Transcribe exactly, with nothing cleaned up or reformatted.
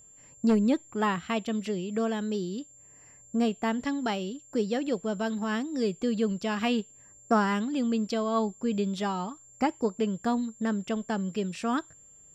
nhiều nhất là hai trăm năm mươi đô la Mỹ. Ngày tám tháng bảy, Quỹ Giáo dục và Văn hóa Người tiêu dùng cho hay, Tòa án Liên minh châu Âu quy định rõ các cuộc đình công nằm trong tầm kiểm soát.